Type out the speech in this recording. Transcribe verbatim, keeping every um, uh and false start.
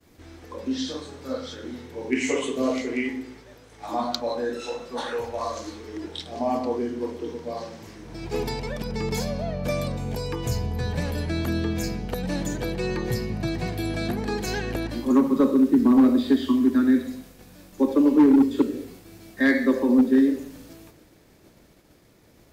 বিশ্বস্ততার সহিত ও বিশ্বস্ততার সহিত আমার পদের কর্তব্য পালন করিব আমার পদের কর্তব্য পালন গণপ্রজাতন্ত্রী বাংলাদেশের সংবিধানের পঁচানব্বই অনুচ্ছেদে এক দফা অনুযায়ী